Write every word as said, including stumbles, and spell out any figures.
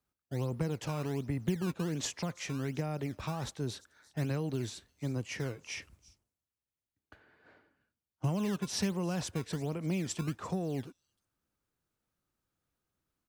although a better title would be Biblical Instruction Regarding Pastors and Elders in the Church. I want to look at several aspects of what it means to be called